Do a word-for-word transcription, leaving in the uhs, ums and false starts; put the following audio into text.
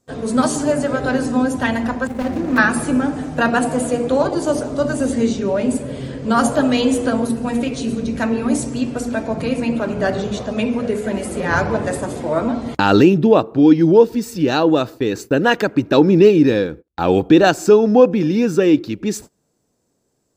Os nossos reservatórios vão estar na capacidade máxima para abastecer todas as, todas as regiões. Nós também estamos com efetivo de caminhões-pipas para qualquer eventualidade a gente também poder fornecer água dessa forma. Além do apoio oficial à festa na capital mineira, a operação mobiliza equipes